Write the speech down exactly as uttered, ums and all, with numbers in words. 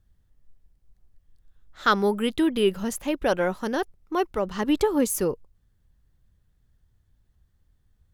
সামগ্ৰীটোৰ দীৰ্ঘস্থায়ী প্ৰদৰ্শনত মই প্ৰভাৱিত হৈছোঁ।